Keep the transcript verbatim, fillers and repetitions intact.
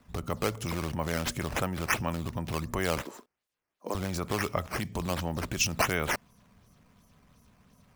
P K P, którzy rozmawiają z kierowcami zatrzymanych do kontroli pojazdów. Organizatorzy akcji pod nazwą Bezpieczny Przejazd